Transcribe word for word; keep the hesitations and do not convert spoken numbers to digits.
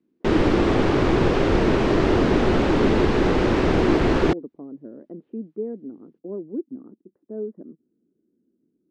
upon her, and she dared not, or would not, expose him.